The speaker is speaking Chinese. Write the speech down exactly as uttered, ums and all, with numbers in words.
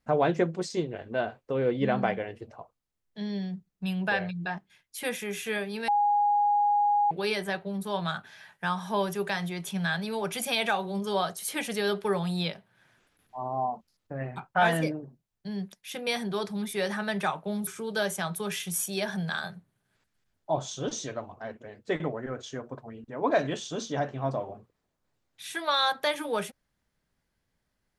他完全不吸引人的，都有一两百个人去投。嗯，明白明白，确实是因为我也在工作嘛，然后就感觉挺难的，因为我之前也找工作，就确实觉得不容易。哦，对，而且，嗯，身边很多同学他们找工书的想做实习也很难。哦，实习的嘛，哎，对，这个我就持有不同意见。我感觉实习还挺好找工作。是吗？但是我是